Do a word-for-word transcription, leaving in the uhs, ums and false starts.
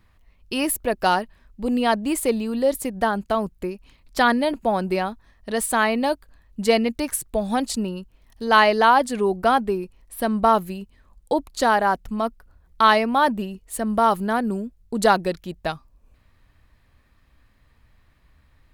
ਇਸ ਪ੍ਰਕਾਰ ਬੁਨਿਆਦੀ ਸੈਲਿਊਲਰ ਸਿਧਾਂਤਾਂ ਉੱਤੇ ਚਾਨਣ ਪਾਉਂਦਿਆਂ ਰਸਾਇਣਕ ਜੈਨੇਟਿਕਸ ਪਹੁੰਚ ਨੇ ਲਾਇਲਾਜ ਰੋਗਾਂ ਦੇ ਸੰਭਾਵੀ ਉਪਚਾਰਾਤਮਕ ਆਯਾਮਾਂ ਦੀ ਸੰਭਾਵਨਾ ਨੂੰ ਉਜਾਗਰ ਕੀਤਾ।